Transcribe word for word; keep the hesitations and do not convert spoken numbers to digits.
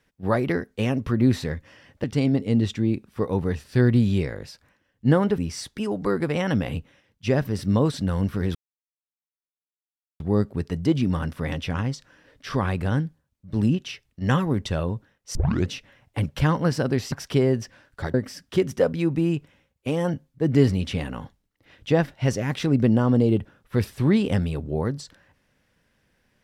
writer and producer, the entertainment industry for over thirty years. Known to the Spielberg of anime, Jeff is most known for his work with the Digimon franchise, Trigun, Bleach, Naruto, Bleach, and countless other Six Kids, Cartoons, Kids W B, and the Disney Channel. Jeff has actually been nominated for three Emmy Awards,